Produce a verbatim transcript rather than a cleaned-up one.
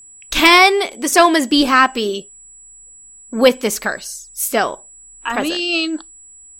Can the Somas be happy with this curse still present? I mean,